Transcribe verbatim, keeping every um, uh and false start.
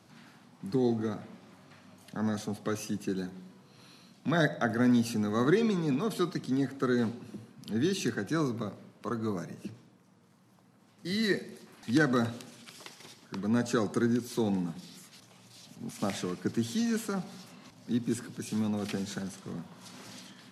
долга о нашем Спасителе. Мы ограничены во времени, но все-таки некоторые вещи хотелось бы проговорить. И я бы, как бы начал традиционно с нашего катехизиса епископа Семена Ватаньшанского.